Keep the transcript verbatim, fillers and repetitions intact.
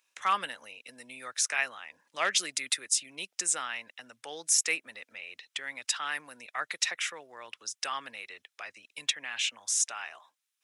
prominently in the New York skyline, largely due to its unique design and the bold statement it made during a time when the architectural world was dominated by the international style.